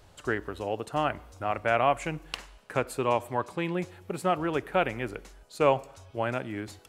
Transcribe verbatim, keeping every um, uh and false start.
scrapers all the time. Not a bad option. Cuts it off more cleanly, but it's not really cutting, is it? So why not use